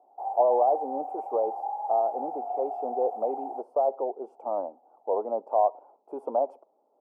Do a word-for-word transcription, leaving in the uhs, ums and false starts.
Are rising interest rates uh, an indication that maybe the cycle is turning? Well, we're going to talk to some experts